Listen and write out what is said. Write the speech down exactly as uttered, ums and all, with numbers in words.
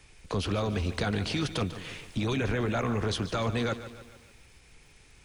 consulado mexicano en Houston, y hoy les revelaron los resultados negativos